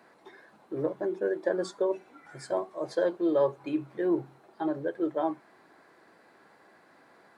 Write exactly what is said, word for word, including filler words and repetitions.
Looking through the telescope, I saw a circle of deep blue and a little round